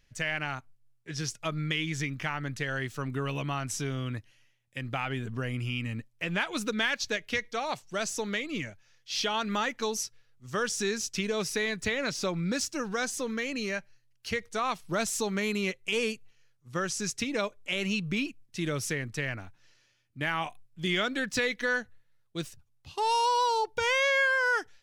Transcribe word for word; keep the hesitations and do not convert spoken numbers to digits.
Tana, it's just amazing commentary from Gorilla Monsoon and Bobby the Brain Heenan. And that was the match that kicked off WrestleMania. Shawn Michaels versus Tito Santana. So Mister WrestleMania kicked off WrestleMania eight versus Tito, and he beat Tito Santana. Now, The Undertaker with Paul Bear